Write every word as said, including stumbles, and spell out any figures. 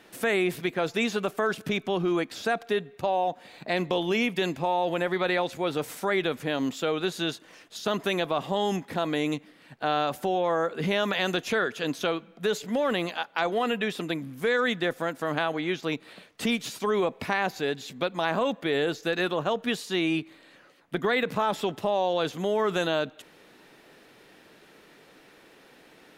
faith, because these are the first people who accepted Paul and believed in Paul when everybody else was afraid of him. So this is something of a homecoming uh, for him and the church. And so this morning, I, I want to do something very different from how we usually teach through a passage, but my hope is that it'll help you see the great Apostle Paul as more than a